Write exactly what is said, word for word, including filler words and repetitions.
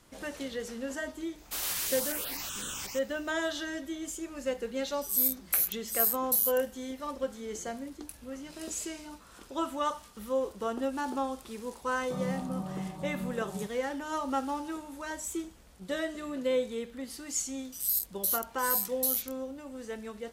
Petit Jésus nous a dit, c'est de, demain jeudi, si vous êtes bien gentils, jusqu'à vendredi, vendredi et samedi, vous irez séant revoir vos bonnes mamans qui vous croyaient morts, et vous leur direz alors, maman, nous voici, de nous n'ayez plus souci. Bon papa, bonjour, nous vous aimions bien